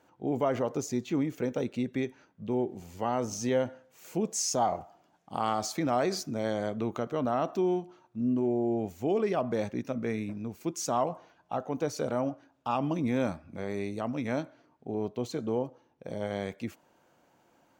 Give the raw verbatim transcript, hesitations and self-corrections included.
O Vajota City um enfrenta a equipe do Várzea Futsal. As finais, né, do campeonato no vôlei aberto e também no futsal acontecerão amanhã, né, e amanhã o torcedor é, que